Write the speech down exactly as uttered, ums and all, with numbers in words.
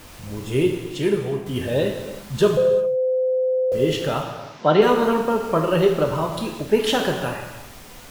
मुझे चिढ़ होती है जब देश का पर्यावरण पर पड़ रहे प्रभाव की उपेक्षा करता है।